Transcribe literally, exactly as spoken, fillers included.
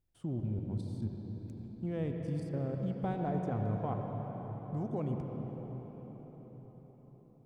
速模式。因为即呃一般来讲的话，如果你